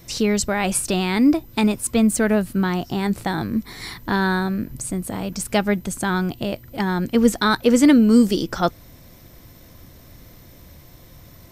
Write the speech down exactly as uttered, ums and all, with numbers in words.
Here's Where I Stand, and it's been sort of my anthem um, since I discovered the song. It um, it was on, it was in a movie called